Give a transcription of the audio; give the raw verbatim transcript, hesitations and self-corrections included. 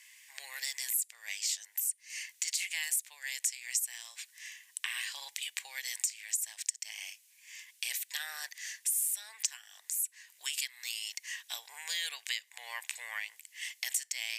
Morning inspirations. Did you guys pour into yourself? I hope you poured into yourself today. If not, sometimes we can need a little bit more pouring. And today,